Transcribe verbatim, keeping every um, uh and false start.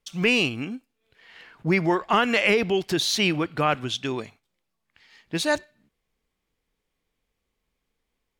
mean we were unable to see what God was doing. Does that